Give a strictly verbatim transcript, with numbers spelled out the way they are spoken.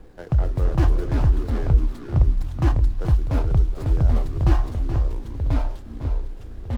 I, I've learned to really through him, especially by living through me. I don't really, you know,